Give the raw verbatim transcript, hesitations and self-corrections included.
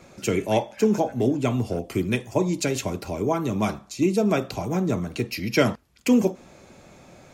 罪惡，中國冇任何權力可以制裁台灣人民，只因為台灣人民嘅主張。中國